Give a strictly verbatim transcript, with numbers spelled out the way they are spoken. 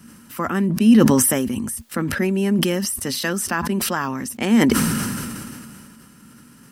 For unbeatable savings, from premium gifts to show-stopping flowers and